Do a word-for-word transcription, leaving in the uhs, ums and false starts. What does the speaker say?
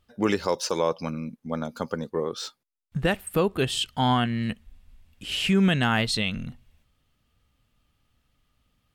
really helps a lot when, when a company grows. That focus on humanizing